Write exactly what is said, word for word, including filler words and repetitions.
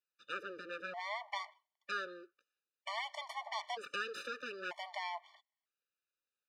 haven't been ever. Um, I can talk about things I'm struggling with and, uh,